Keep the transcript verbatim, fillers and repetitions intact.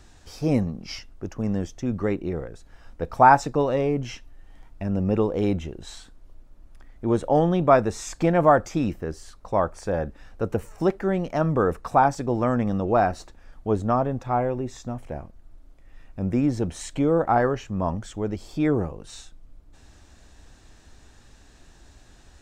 hinge between those two great eras, the Classical Age and the Middle Ages. It was only by the skin of our teeth, as Clarke said, that the flickering ember of classical learning in the West was not entirely snuffed out. And these obscure Irish monks were the heroes